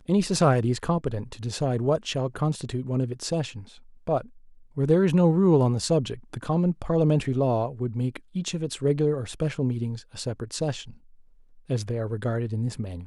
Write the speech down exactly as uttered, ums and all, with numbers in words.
Any society is competent to decide what shall constitute one of its sessions, but, where there is no rule on the subject, the common parliamentary law would make each of its regular or special meetings a separate session, as they are regarded in this manual.